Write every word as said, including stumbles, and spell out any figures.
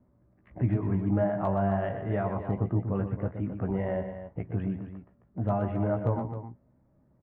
Takže uvidíme, ale já vlastně jako tou kvalifikací úplně, jak to říct, záleží mi na tom.